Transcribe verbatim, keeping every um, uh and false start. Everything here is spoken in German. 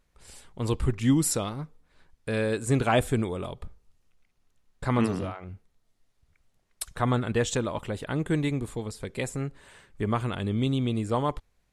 unsere Producer äh, sind reif für den Urlaub. Kann man mhm. so sagen. Kann man an der Stelle auch gleich ankündigen, bevor wir es vergessen. Wir machen eine Mini-Mini-Sommerpause.